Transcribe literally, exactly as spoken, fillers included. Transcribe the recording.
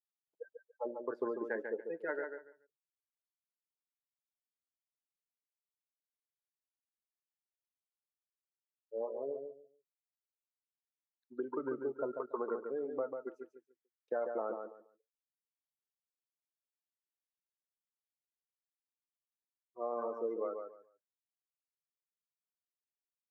Number सोलह decide करते हैं क्या करेगा। बिल्कुल बिल्कुल कल पर सुबह करते हैं एक बार फिर से क्या प्लान। हाँ सही बात।